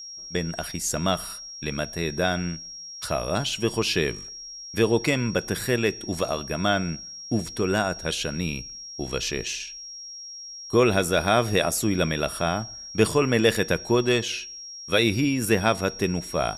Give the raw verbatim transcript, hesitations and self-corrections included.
בן אחיסמך למטה דן, חרש וחושב, ורוקם בתחלת ובארגמן, ובתולעת השני ובשש. כל הזהב העשוי למלאכה, בכל מלאכת הקודש, ויהי זהב התנופה,